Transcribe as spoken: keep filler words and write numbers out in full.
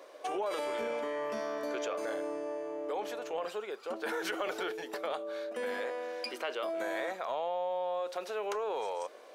좋아하는 소리예요. 그렇죠. 네. 명업 씨도 좋아하는 소리겠죠? 제가 좋아하는 소리니까. 네. 비슷하죠. 네. 어 전체적으로